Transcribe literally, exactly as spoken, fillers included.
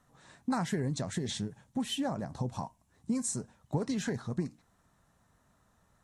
纳税人缴税时不需要两头跑，因此国地税合并